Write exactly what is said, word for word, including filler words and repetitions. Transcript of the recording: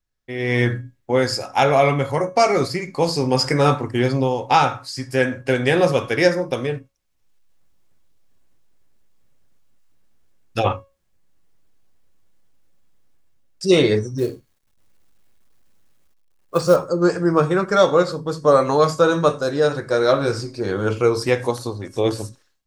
Eh, pues a lo, a lo mejor para reducir costos, más que nada, porque ellos no. Ah, si te, te vendían las baterías, ¿no? También. No. Sí, es de- o sea, me, me imagino que era por eso, pues para no gastar en baterías recargables, así que eh, reducía costos y todo eso.